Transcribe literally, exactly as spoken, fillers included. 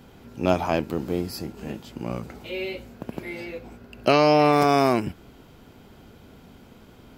Not hyper basic pitch mode. Um.